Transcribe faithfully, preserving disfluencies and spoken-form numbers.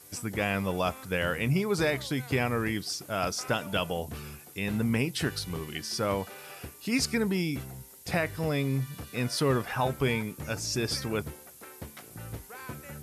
the guy on the left there, and he was actually Keanu Reeves' uh, stunt double in the Matrix movies. So he's going to be tackling and sort of helping assist with